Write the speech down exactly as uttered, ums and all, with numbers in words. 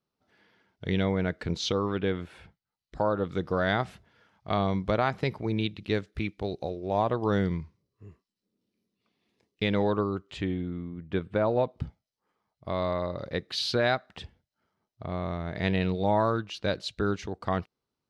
you know, in a conservative part of the graph. Um, but I think we need to give people a lot of room in order to develop, uh, accept, uh, and enlarge that spiritual consciousness.